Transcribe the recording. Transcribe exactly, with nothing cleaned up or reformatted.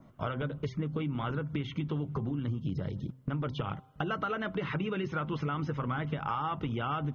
और अगर इसने कोई माजरत पेश की तो वो कबूल नहीं की जाएगी। नंबर चार, अल्लाह ताला ने अपने हबीब अलैहिस्सलातु वस्सलाम से फरमाया कि आप याद